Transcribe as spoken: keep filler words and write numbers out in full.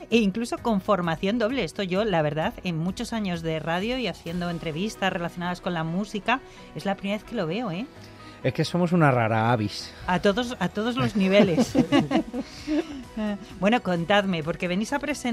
e incluso con formación doble. Esto yo, la verdad, en muchos años de radio y haciendo entrevistas relacionadas con la música, es la primera vez que lo veo, ¿eh? Es que somos una rara avis. A todos, a todos los niveles. Bueno, contadme, porque venís a presentar